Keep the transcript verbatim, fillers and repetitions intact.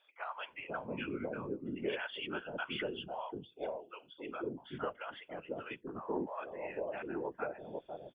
quand même des noms heureux, les gens s'ils veulent marcher le soir, ils vont là aussi, ben, on se sent plus en sécurité, on va aller à la